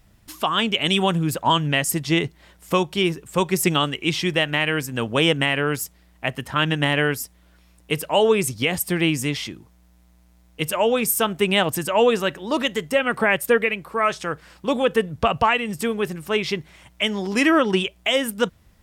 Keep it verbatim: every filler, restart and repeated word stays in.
find anyone who's on message, focus, focusing on the issue that matters in the way it matters, at the time it matters. It's always yesterday's issue. It's always something else. It's always like, look at the Democrats, they're getting crushed, or look what the B- Biden's doing with inflation. And literally, as the